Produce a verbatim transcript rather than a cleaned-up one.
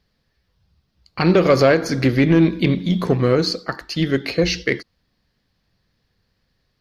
Andererseits gewinnen im E-Commerce aktive Cashbacks